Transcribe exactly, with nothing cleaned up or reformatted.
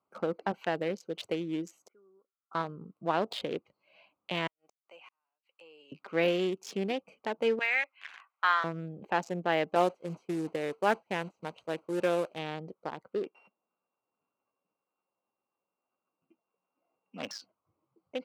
cloak of feathers, which they use to um, wild shape, and they have a gray tunic that they wear, um, fastened by a belt into their black pants, much like Ludo, and black boots. Nice. Thanks.